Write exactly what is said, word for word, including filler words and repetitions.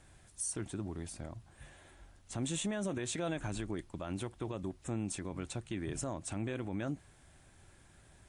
있을지도 모르겠어요. 잠시 쉬면서 내 시간을 가지고 있고 만족도가 높은 직업을 찾기 위해서 장비를 보면